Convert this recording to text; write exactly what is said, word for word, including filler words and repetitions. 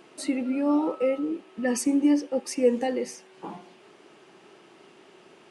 Sirvió en las Indias Occidentales.